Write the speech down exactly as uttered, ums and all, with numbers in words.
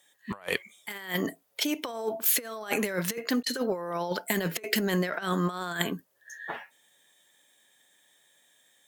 Right. And people feel like they're a victim to the world and a victim in their own mind.